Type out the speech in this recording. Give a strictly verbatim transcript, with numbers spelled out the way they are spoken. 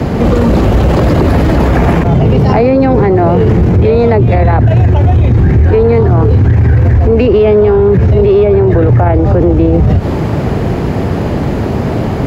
Ayun yung ano, yun yung nag-erupt. Yun yun oh. Hindi iyan yung, hindi iyan yung bulkan, kundi